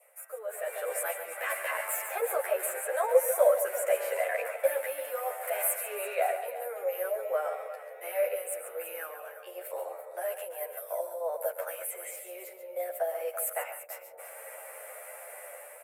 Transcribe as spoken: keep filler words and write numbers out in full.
School essentials like new backpacks, pencil cases, and all sorts of stationery. It'll be your best year yet. In the real world, there is real evil lurking in all the places you'd never expect.